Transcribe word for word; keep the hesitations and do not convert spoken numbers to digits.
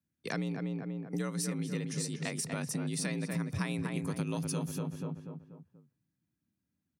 I mean, I mean, I mean, you're obviously a media literacy expert, and you say in the campaign that you've got a lot of